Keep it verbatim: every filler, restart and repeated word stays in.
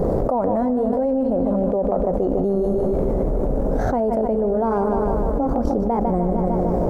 ก่อนหน้านี้ก็ยังไม่เห็นทำตัวปกติดีใครจะไปรู้ล่ะว่าเขาคิดแบบนั้น